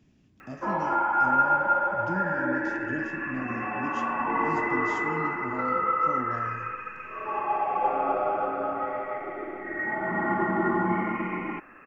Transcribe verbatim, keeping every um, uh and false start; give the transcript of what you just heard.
After that, I now do my next graphic novel, which has been swirling around for a while.